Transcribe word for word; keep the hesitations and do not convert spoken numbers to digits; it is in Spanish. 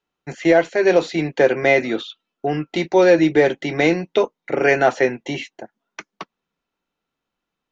Diferenciarse de los intermedios, un tipo de divertimento renacentista.